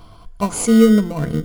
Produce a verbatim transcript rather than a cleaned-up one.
I'll see you in the morning.